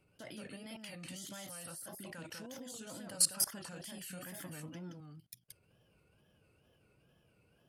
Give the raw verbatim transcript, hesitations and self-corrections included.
Ebene kennt meist das obligatorische und das fakultative Referendum.